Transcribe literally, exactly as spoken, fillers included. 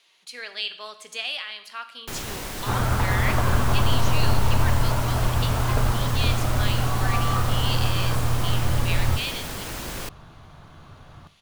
To Relatable. Today I am talking to author Iniju. He wrote a book called Inconvenient Minority. He is Asian American and